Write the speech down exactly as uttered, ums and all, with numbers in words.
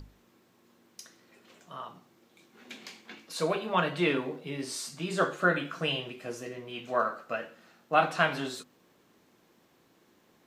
Um, so what you want to do is, these are pretty clean because they didn't need work, but a lot of times there's